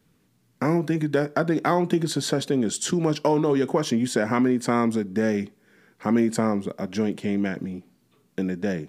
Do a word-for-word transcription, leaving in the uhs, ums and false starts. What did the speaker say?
I don't think it that I think I don't think it's a such thing as too much. Oh no, your question. You said how many times a day, how many times a joint came at me in a day.